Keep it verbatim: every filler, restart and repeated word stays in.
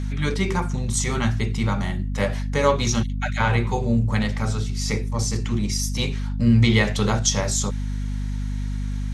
La biblioteca funziona effettivamente, però bisogna pagare comunque, nel caso ci- se fosse turisti, un biglietto d'accesso.